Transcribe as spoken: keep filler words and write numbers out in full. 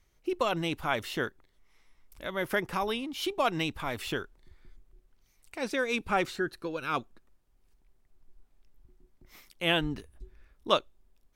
He bought an Ape Hive shirt. Uh, my friend Colleen, she bought an Ape Hive shirt. Guys, there are Ape Hive shirts going out. And look,